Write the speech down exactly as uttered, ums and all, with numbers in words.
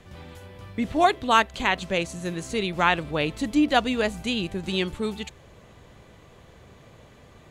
Report blocked catch bases in the city right-of-way to D W S D through the improved